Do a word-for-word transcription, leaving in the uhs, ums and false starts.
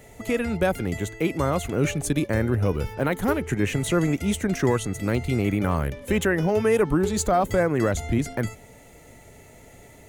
Located in Bethany, just eight miles from Ocean City and Rehoboth. An iconic tradition serving the Eastern Shore since nineteen eighty-nine. Featuring homemade Abruzzi-style family recipes and